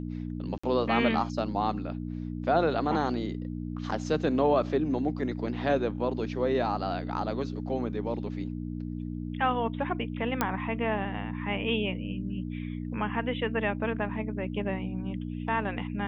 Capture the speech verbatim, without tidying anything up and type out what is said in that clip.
المفروض اتعامل امم احسن معاملة. فعلا الامانة يعني حسيت ان هو فيلم ممكن يكون هادف برضه شوية، على على جزء كوميدي برضه فيه. اه هو بصراحة بيتكلم على حاجة حقيقية يعني، وما حدش يقدر يعترض على حاجة زي كده يعني. فعلا احنا